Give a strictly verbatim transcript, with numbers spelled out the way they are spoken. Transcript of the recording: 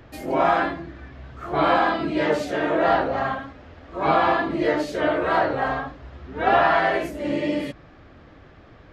One, Kwam Yasharallah, Kwam Yasharallah, rise thee.